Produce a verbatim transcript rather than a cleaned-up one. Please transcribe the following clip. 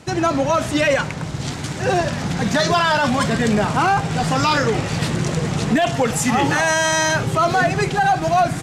Tebina mo ko fiye ya. Eh, jaiba ara mo jadena. Ha? La solaro. Ne polisi. Eh, fama ibi kala mo